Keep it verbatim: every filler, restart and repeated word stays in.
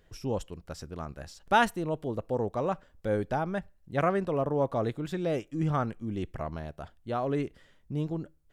suostunut tässä tilanteessa. Päästiin lopulta porukalla pöytäämme, ja ravintolan ruoka oli kyllä silleen ihan yliprameeta. Ja oli niin kuin